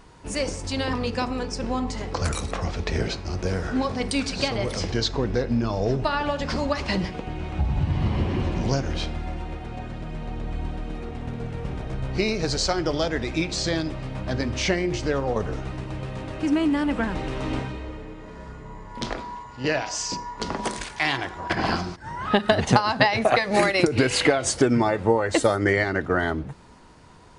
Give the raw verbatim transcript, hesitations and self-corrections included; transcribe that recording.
Exist. Do you know how many governments would want it? Clerical profiteers, not there. And what they'd do to get so it? What, Discord there? No. A biological weapon. Letters. He has assigned a letter to each sin and then changed their order. He's made an anagram. Yes. Anagram. Tom Hanks, good morning. The disgust in my voice on the anagram.